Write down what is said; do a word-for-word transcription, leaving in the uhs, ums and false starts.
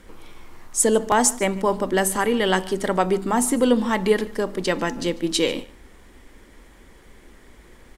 Selepas tempoh empat belas hari, lelaki terbabit masih belum hadir ke pejabat J P J.